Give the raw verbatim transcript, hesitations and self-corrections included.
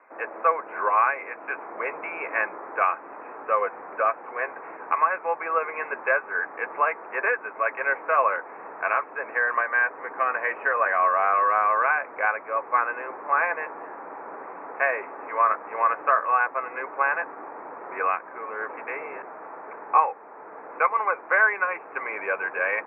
It's so dry, it's just windy and dust. So it's dust wind. I might as well be living in the desert. It's like, it is, it's like Interstellar. And I'm sitting here in my Matthew McConaughey shirt like, all right, all right, all right, gotta go find a new planet. Hey, you wanna, you wanna start life on a new planet? Be a lot cooler if you did. Oh, someone was very nice to me the other day.